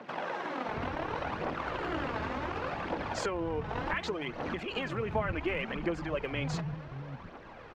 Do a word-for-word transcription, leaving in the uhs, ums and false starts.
So, actually, if he is really far in the game and he goes to do like a main